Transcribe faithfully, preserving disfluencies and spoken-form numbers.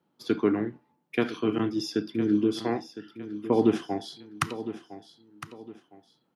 Poste-Colon, quatre-vingt-dix-sept mille deux cents Fort-de-France